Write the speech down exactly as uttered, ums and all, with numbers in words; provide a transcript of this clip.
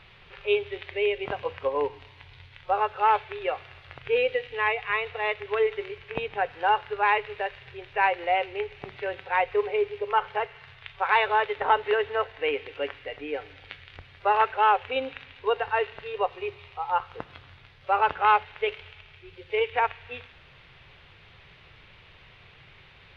eins zwei wieder aufgehoben. Paragraph vier. Jedes neu eintreten wollende Mitglied hat nachzuweisen, dass es in seinem Leben mindestens schon drei Dummheiten gemacht hat. Verheiratete haben bloß noch zwei zu konstatieren. Paragraph fünf wurde als Überpflicht erachtet. Paragraph sechs. Die Gesellschaft ist